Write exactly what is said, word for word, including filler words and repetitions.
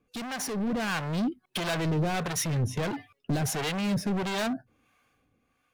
¿quién me asegura a mí que la delegada presidencial, la Seremi de Seguridad,